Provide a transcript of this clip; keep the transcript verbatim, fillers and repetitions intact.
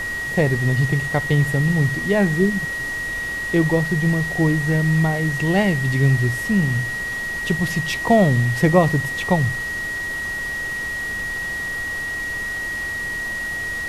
Sério, a gente tem que ficar pensando muito. E às vezes eu gosto de uma coisa mais leve, digamos assim. Tipo sitcom. Você gosta de sitcom?